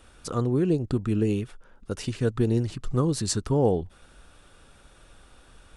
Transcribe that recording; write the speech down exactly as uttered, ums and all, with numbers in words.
unwilling to believe that he had been in hypnosis at all.